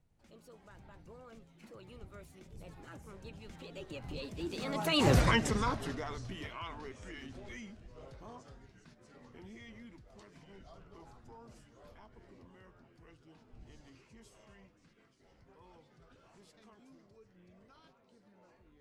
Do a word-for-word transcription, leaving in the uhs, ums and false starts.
And so by, by going to a university that's not going to give you a P H D, they give P H D to entertainers. Frank Sinatra got to be an honorary P H D, huh? And here you, the president, the first African-American president in the history of this country.